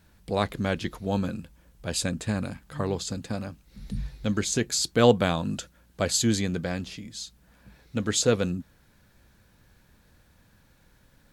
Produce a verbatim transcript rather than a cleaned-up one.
Black Magic Woman by Santana, Carlos Santana. Number six, Spellbound by Susie and the Banshees. Number seven,